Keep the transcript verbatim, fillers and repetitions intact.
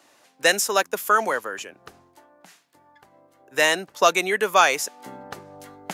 Then select the firmware version. Then plug in your device